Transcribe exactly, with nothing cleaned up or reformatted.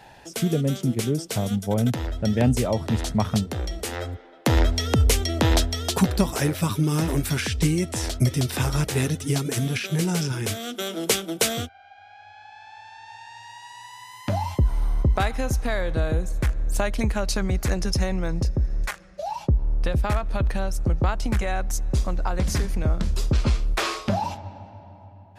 viele Menschen gelöst haben wollen, dann werden sie auch nichts machen. Guckt doch einfach mal und versteht, mit dem Fahrrad werdet ihr am Ende schneller sein. Bikers Paradise. Cycling Culture meets Entertainment. Der Fahrrad-Podcast mit Martin Gerz und Alex Höfner.